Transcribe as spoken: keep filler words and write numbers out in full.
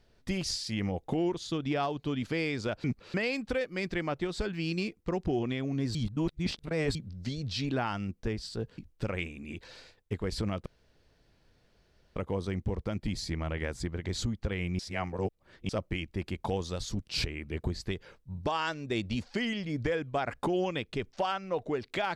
corso di autodifesa, mentre, mentre Matteo Salvini propone un esiduo di stress vigilantes treni. E questa è un'altra cosa importantissima, ragazzi, perché sui treni siamo, sapete che cosa succede? Queste bande di figli del barcone che fanno quel cacchio